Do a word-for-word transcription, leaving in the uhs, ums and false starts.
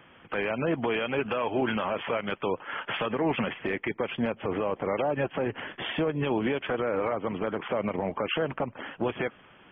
Яны, бо яны да агульнага саміту садружнасці, які пачнецца заўтра раніцай, сёння ўвечары разам з Александром Лукашэнкам, вось як